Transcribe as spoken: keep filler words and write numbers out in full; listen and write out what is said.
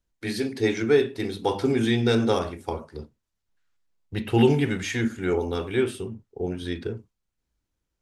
bizim tecrübe ettiğimiz Batı müziğinden dahi farklı. Bir tulum gibi bir şey üflüyor onlar biliyorsun o müziği de.